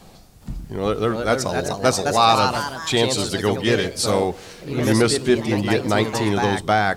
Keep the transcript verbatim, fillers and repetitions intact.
You know, there, well, that's, a, that's a that's a lot, lot of chances, chances to go get it. So if you miss fifty and you get nineteen of those back,